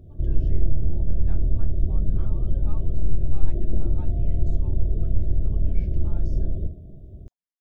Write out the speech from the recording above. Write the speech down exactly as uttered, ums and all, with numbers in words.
Unter Géraud gelangt man von Arles aus über eine parallel zur Rhône führende Straße.